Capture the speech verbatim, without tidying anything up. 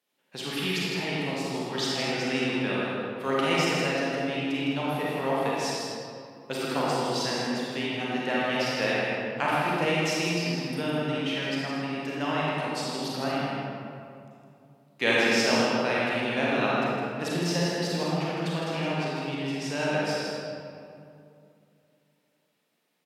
has refused to pay Constable Chris Taylor's legal bill for a case that led him to be deemed not fit for office. As the constable's sentence was being handed down yesterday, Advocate David Stevenson confirmed that the insurance company had denied the constable's claim. Guernsey's self-proclaimed King of Everland has been sentenced to one hundred twenty hours of community service.